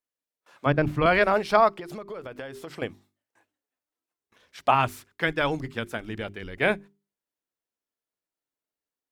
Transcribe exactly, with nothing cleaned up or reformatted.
Wenn ich den Florian anschaue, geht es mir gut, weil der ist so schlimm. Spaß, könnte auch umgekehrt sein, liebe Adele, gell?